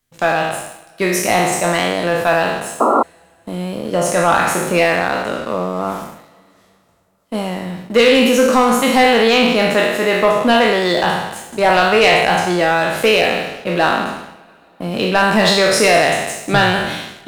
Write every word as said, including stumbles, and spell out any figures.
för att Gud ska älska mig eller för att eh, jag ska vara accepterad. Och, eh, det är väl inte så konstigt heller egentligen, för, för det bottnar väl i att vi alla vet att vi gör fel ibland. Eh, ibland kanske vi också gör rätt, men